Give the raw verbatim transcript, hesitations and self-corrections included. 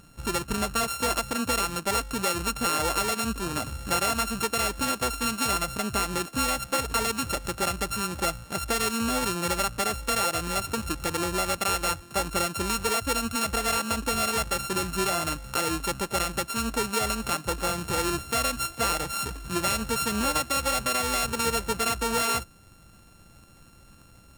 Del primo posto affronteranno i paletti del Vicao alle ventuno. La Roma si giocherà il primo posto in girone affrontando il Tiraspol alle diciotto e quarantacinque. La storia di Mourinho dovrà però sperare nella sconfitta dello Slavia Praga. Conference League, la Fiorentina proverà a mantenere la testa del girone. Alle diciotto e quarantacinque il viola in campo contro il Ferencváros. Juventus, nuova prova per Allegri, recuperato West.